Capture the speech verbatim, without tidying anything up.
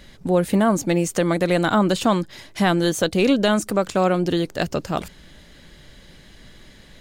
vår finansminister Magdalena Andersson hänvisar till. Den ska vara klar om drygt ett och ett halvt.